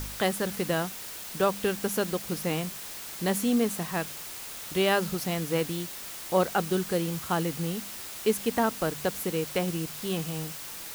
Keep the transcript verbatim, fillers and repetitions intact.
कैसर Fida, doctor Tassaduq Hussain, Naseem सहर, रियाज़ हुसैन ज़ैदी और अब्दुल करीम खालिद ने इस किताब पर तबसरे तहरीर किए हैं।